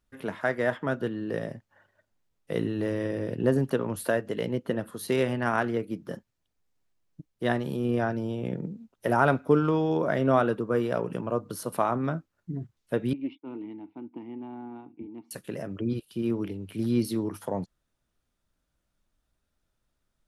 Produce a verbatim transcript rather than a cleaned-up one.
لحاجة يا أحمد، ال ال لازم تبقى مستعد لأن التنافسية هنا عالية جدا. يعني إيه؟ يعني العالم كله عينه على دبي أو الإمارات بصفة عامة، مم. فبيجي يشتغل هنا، فأنت هنا بينافسك الأمريكي والإنجليزي والفرنسي.